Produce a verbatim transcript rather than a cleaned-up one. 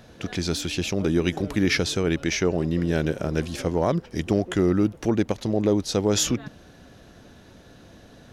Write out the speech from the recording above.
Toutes les associations, d'ailleurs y compris les chasseurs et les pêcheurs, ont émis un, un avis favorable. Et donc euh, le, pour le département de la Haute-Savoie, soutenu